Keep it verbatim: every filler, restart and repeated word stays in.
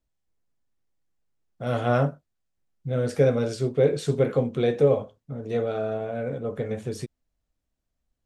Ajá. No, es que además es súper súper completo. ¿No? Lleva lo que necesita.